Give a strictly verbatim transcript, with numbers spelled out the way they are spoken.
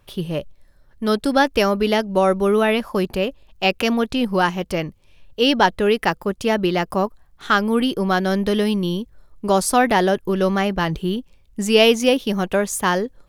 সাক্ষীহে নতুবা তেওঁবিলাক বৰবৰুৱাৰে সৈতে একেমতি হোৱাহেঁতেন এই বাতৰি কাকতীয়া বিলাকক সাঙুৰি উমানন্দলৈ নি গছৰ ডালত ওলোমাই বান্ধি জীয়াই জীয়াই সিহঁতৰ ছাল